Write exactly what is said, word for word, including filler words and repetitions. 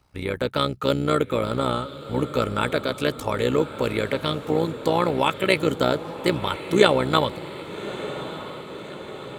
पर्यटकांक कन्नड कळना म्हूण कर्नाटकांतले थोडे लोक पर्यटकांक पळोवन तोंड वांकडें करतात तें मात्तूय आवडना म्हाका.